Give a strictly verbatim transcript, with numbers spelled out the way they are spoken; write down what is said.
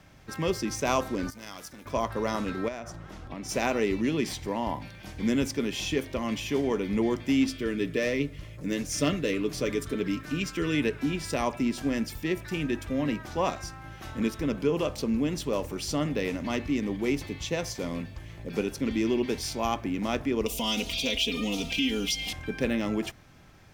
It's mostly south winds now. It's going to clock around in the west on Saturday really strong. And then it's going to shift onshore to northeast during the day. And then Sunday looks like it's going to be easterly to east-southeast winds fifteen to twenty plus. And it's going to build up some wind swell for Sunday, and it might be in the waist to chest zone, but it's going to be a little bit sloppy. You might be able to find a protection at one of the piers depending on which